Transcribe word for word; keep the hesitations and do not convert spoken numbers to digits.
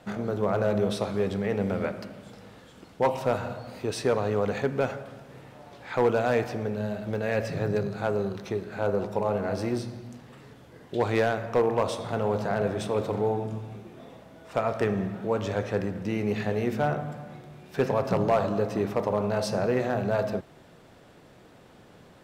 محمد وعلى آله وصحبه أجمعين، أما بعد. وقفة يسيرة أيها الأحبة حول آية من من آيات هذا هذا هذا القرآن العزيز، وهي قول الله سبحانه وتعالى في سورة الروم: فأقم وجهك للدين حنيفا فطرة الله التي فطر الناس عليها لا تبديل